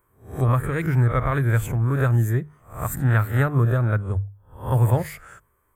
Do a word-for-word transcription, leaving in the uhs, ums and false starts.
Vous remarquerez que je n'ai pas parlé de version modernisée, parce qu'il n'y a rien de moderne là-dedans. En revanche,